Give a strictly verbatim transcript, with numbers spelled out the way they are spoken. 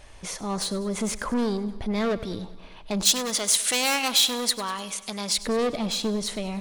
also was his queen, Penelope, and she was as fair as she was wise, and as good as she was fair.